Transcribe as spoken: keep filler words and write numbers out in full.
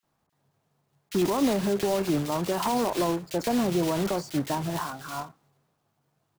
如果未去過元朗嘅康樂路就真係要搵個時間去行下